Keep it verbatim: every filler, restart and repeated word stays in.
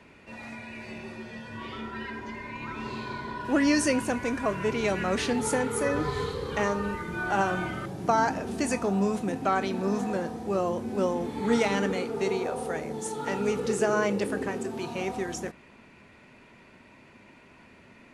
We're using something called video motion sensing, and um, bo physical movement, body movement, will, will reanimate video frames. And we've designed different kinds of behaviors that